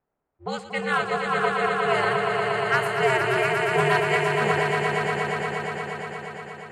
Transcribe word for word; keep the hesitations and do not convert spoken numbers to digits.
Busquen algo que puedan hacer una textura.